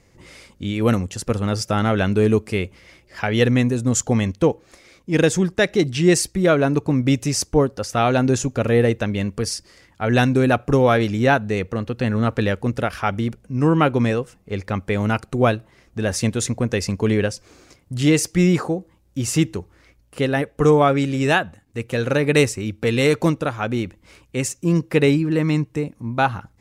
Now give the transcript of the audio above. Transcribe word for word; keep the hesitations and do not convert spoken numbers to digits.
Y bueno, muchas personas estaban hablando de lo que Javier Méndez nos comentó. Y resulta que G S P, hablando con B T Sport, estaba hablando de su carrera y también pues hablando de la probabilidad de de pronto tener una pelea contra Khabib Nurmagomedov, el campeón actual de las ciento cincuenta y cinco libras. G S P dijo, y cito, que la probabilidad de que él regrese y pelee contra Khabib es increíblemente baja.